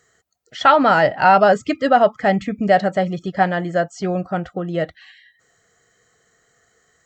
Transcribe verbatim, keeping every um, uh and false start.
Schau mal, aber es gibt überhaupt keinen Typen, der tatsächlich die Kanalisation kontrolliert.